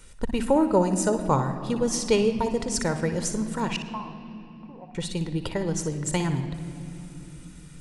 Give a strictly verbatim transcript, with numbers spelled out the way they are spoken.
But before going so far, he was stayed by the discovery of some fresh, too interesting to be carelessly examined.